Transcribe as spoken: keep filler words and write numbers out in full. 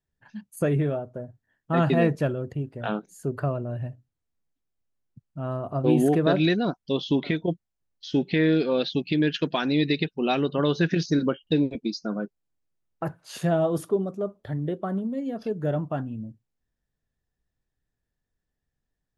सही बात है। है हाँ कि है, नहीं? चलो ठीक है, हाँ। सूखा वाला है। आ, तो अभी वो इसके कर बाद। लेना, तो सूखे को, सूखे अ, सूखी मिर्च को पानी में देके फुला लो थोड़ा, उसे फिर सिलबट्टे में पीसना भाई। अच्छा, उसको मतलब ठंडे पानी में या फिर गर्म पानी में?